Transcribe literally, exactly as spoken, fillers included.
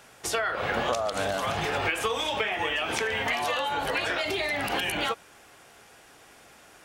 Sir. No problem, man. It's a little Band-Aid. I'm sure you reach out. We've been here.